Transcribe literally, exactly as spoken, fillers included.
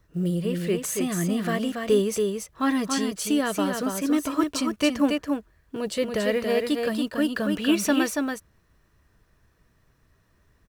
मेरे फ्रिज से आने वाली तेज और अजीब सी आवाज़ों से मैं बहुत चिंतित हूँ। मुझे डर है कि कहीं कोई गंभीर समस्या